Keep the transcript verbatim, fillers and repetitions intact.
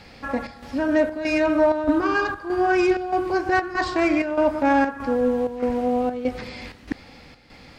З великою ломакою поза нашою хатою.